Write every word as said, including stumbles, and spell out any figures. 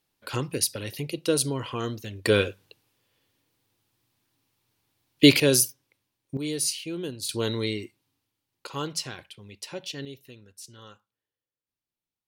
compass, but I think it does more harm than good. Because we as humans, when we contact, when we touch anything that's not